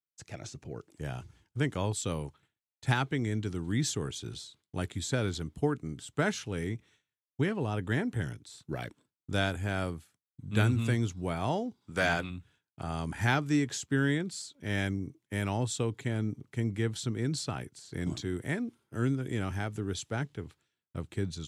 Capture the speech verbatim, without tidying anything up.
kind of support. Yeah. I think also tapping into the resources, like you said, is important, especially we have a lot of grandparents right. that have done mm-hmm. things well, that mm-hmm. um, have the experience and and also can can give some insights into and earn the, you know, have the respect of, of kids as